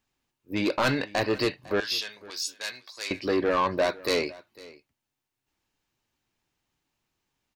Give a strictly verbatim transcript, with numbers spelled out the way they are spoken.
The unedited version was then played later on that day.